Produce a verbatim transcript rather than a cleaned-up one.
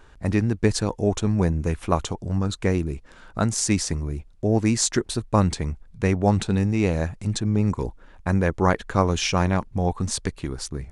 and in the bitter autumn wind they flutter almost gaily, unceasingly, all these strips of bunting, they wanton in the air, intermingle, and their bright colours shine out more conspicuously.